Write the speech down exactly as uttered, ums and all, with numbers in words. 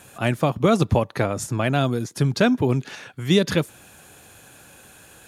Einfach Börse Podcast. Mein Name ist Tim Temp und wir treffen